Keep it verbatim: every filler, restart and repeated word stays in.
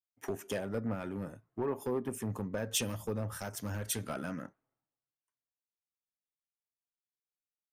پف کردت معلومه. برو خودتو فیلم کن بچه، من خودم ختم هرچی قلمم.